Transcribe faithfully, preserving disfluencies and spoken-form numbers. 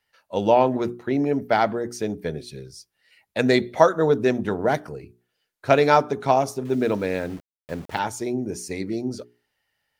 along with premium fabrics and finishes, and they partner with them directly, cutting out the cost of the middleman and passing the savings